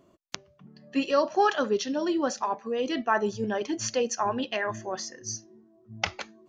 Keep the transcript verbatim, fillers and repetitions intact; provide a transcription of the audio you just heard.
The airport originally was operated by the United States Army Air Forces.